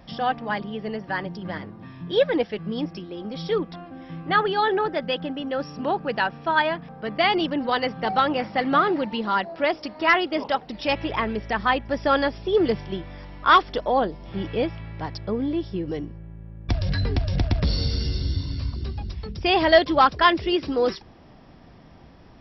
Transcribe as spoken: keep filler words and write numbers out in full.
shot while he is in his vanity van, even if it means delaying the shoot. Now we all know that there can be no smoke without fire, but then even one as dabang as Salman would be hard-pressed to carry this Doctor Jekyll and Mister Hyde persona seamlessly. After all, he is but only human. Say hello to our country's most